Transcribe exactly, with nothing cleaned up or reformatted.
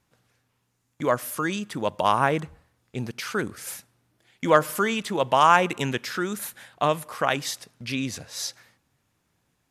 You are free to abide in the truth. You are free to abide in the truth of Christ Jesus.